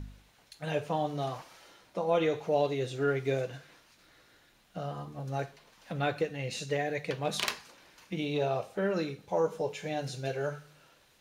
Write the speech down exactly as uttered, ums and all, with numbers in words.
and I found the, the audio quality is very good. Um, I'm not I'm not getting any static. It must be a fairly powerful transmitter.